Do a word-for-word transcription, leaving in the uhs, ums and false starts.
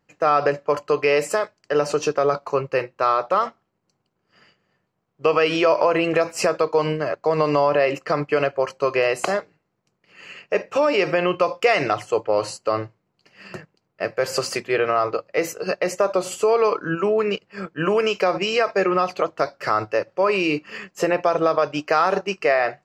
del portoghese e la società l'ha accontentata, dove io ho ringraziato con, con onore il campione portoghese, e poi è venuto Ken al suo posto eh, per sostituire Ronaldo. È, è stata solo l'unica via per un altro attaccante. Poi se ne parlava di Icardi, che